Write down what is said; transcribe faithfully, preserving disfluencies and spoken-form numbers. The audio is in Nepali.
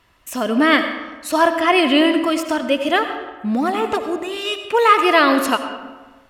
देशहरूमा सरकारी ऋणको स्तर देखेर मलाई त उदेक पो लागेर आउँछ।